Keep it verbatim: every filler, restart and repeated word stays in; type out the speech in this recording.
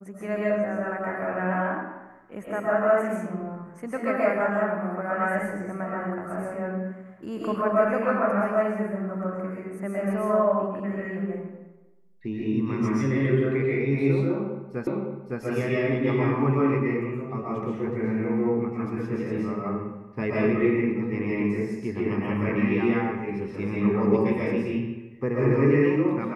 si quieres dar la carrera, está padrísimo. Siento que falta mejorar ese sistema de educación y compartirlo con más países del mundo porque se me hizo increíble. Sí, más en el hecho de que eso se hacía en llamar politécnicos autoprofesionales más especializados. O sea, hay politécnicos que tienen que hacer enfermería, que se tienen robótica y así. Pero yo digo,